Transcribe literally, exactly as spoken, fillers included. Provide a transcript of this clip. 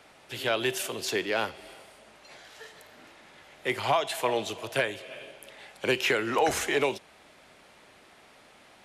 jaar lid van het C D A. Ik houd van onze partij. En ik geloof in ons.